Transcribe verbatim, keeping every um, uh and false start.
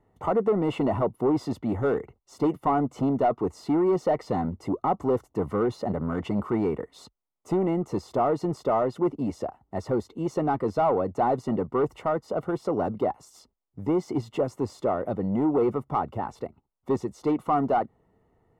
Part of their mission to help voices be heard, State Farm teamed up with SiriusXM to uplift diverse and emerging creators. Tune in to Stars and Stars with Issa, as host Issa Nakazawa dives into birth charts of her celeb guests. This is just the start of a new wave of podcasting. Visit State Farm dot com.